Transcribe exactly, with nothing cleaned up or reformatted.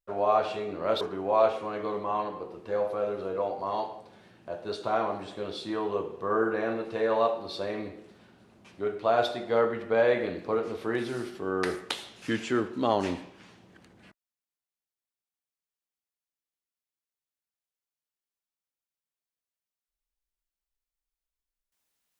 washing. The rest will be washed when I go to mount it, but the tail feathers I don't mount. At this time, I'm just going to seal the bird and the tail up in the same good plastic garbage bag and put it in the freezer for future mounting.